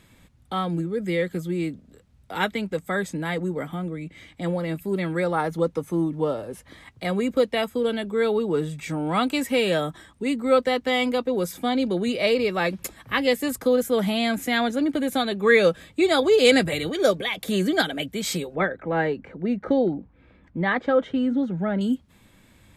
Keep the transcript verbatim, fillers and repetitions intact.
Um, we were there because we, I think the first night we were hungry and wanted food and realized what the food was. And we put that food on the grill. We was drunk as hell. We grilled that thing up. It was funny, but we ate it like, I guess it's cool. This little ham sandwich. Let me put this on the grill. You know, we innovative. We little black kids. We know how to make this shit work. Like, we cool. Nacho cheese was runny.